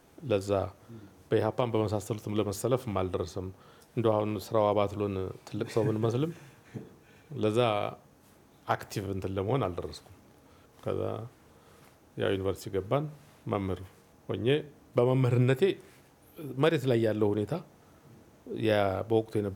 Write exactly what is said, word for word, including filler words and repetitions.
ለዛ በኢህአፓን በመሳሰሉትም ለመሰለፍም አልደረሰም። እንደው አሁን ስራው አባትሎን ትልቅ ሰው ብንመስልም ለዛ አክቲቭ እንትን ለመሆን አልደረስኩም። ከዛ ያው ዩኒቨርሲቲ ገባን። መምህር ሆኜ በመምህርነቴ መሬት ላይ ያለው ሁኔታ ያ በወቅቱ